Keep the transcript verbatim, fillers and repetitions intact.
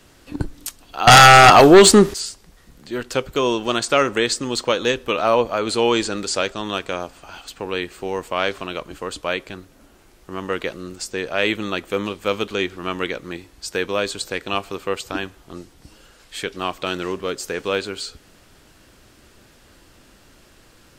Uh, I wasn't your typical. When I started racing, was quite late, but I, I was always into cycling. Like uh, I was probably four or five when I got my first bike, and I remember getting the sta I even like vividly remember getting my stabilizers taken off for the first time and shooting off down the road without stabilizers.